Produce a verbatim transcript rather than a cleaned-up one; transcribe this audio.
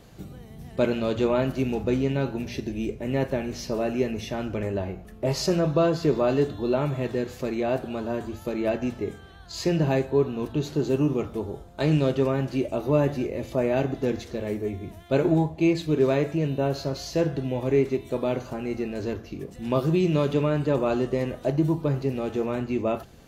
पर नौजवान जी मुबैना गुमशुदगी अञा ताणी सवालिया निशान बणियल आहे। एहसन अब्बास जे वालिद गुलाम हैदर फरियाद मल्हा जी फरियादी ते सिंध हाई कोर्ट नोटिस तो जरूर वरतो हो ऐं नौजवान जी अगवा जी एफ आई आर भी दर्ज कराई वही हुई, पर वो केस भी रिवायती अंदाज से सर्द मोहरे के कबाड़ खाने जे नजर थियो। मगवी नौजवान जा वालिदैन अज भी पंहिंजे नौजवान जी वाप